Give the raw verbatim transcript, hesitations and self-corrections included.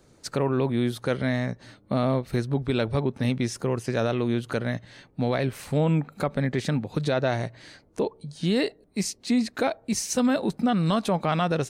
बीस करोड़ लोग यूज़ कर रहे हैं, फेसबुक भी लगभग उतने ही बीस करोड़ से ज़्यादा लोग यूज़ कर रहे हैं, मोबाइल फ़ोन का पेनिट्रेशन बहुत ज़्यादा है। तो ये इस चीज़ का इस समय उतना न चौंकाना दरअसल